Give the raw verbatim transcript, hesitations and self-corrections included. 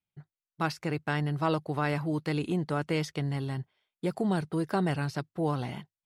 Baskeripäinen valokuvaaja huuteli intoa teeskennellen ja kumartui kameransa puoleen.